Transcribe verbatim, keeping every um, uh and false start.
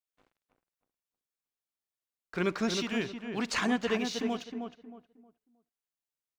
그러면 그 씨를 우리 자녀들에게 심어줘.